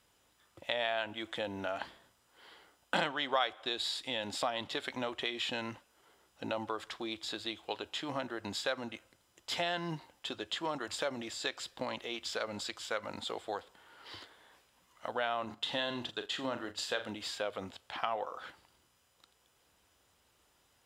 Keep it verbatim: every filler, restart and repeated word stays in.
And you can uh, rewrite this in scientific notation. The number of tweets is equal to two hundred seventy, ten to the two hundred seventy-six point eight seven six seven and so forth. Around ten to the two hundred seventy-seventh power.